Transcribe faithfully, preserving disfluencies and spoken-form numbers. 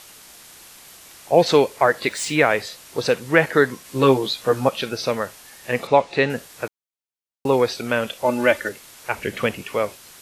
Also, Arctic sea ice was at record lows for much of the summer and clocked in at the lowest amount on record after twenty twelve.